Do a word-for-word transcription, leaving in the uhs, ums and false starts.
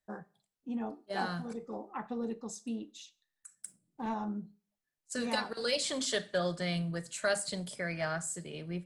Or, you know, yeah. our political, our political speech. Um, so we've yeah. got relationship building with trust and curiosity. We've